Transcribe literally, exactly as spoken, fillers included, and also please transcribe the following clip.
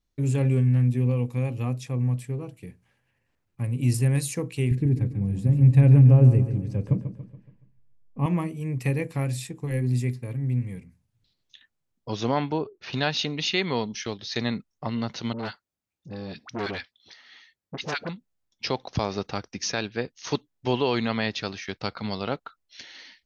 güzel yönlendiriyorlar, o kadar rahat çalım atıyorlar ki. Hani izlemesi çok keyifli bir takım o yüzden. Inter'den daha zevkli bir takım. Ama Inter'e karşı koyabilecekler mi bilmiyorum. O zaman bu final şimdi şey mi olmuş oldu senin anlatımına e, göre? Bir takım çok fazla taktiksel ve futbolu oynamaya çalışıyor takım olarak.